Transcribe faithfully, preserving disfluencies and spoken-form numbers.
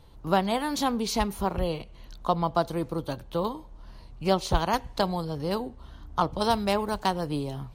Veneren Sant Vicent Ferrer com a patró i protector i el sagrat temor de Déu el poden veure cada dia.